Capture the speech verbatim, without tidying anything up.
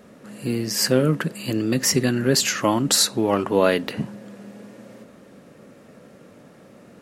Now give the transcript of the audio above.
He served in Mexican restaurants worldwide.